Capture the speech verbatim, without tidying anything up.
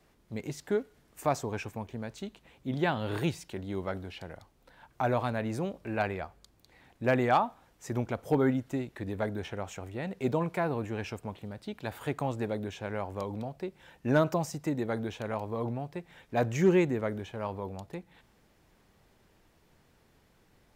Mais est-ce que, face au réchauffement climatique, il y a un risque lié aux vagues de chaleur? Alors analysons l'aléa. L'aléa, c'est donc la probabilité que des vagues de chaleur surviennent, et dans le cadre du réchauffement climatique, la fréquence des vagues de chaleur va augmenter, l'intensité des vagues de chaleur va augmenter, la durée des vagues de chaleur va augmenter.